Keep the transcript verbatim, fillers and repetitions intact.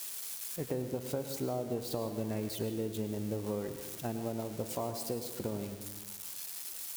It is the fifth largest organized religion in the world and one of the fastest growing.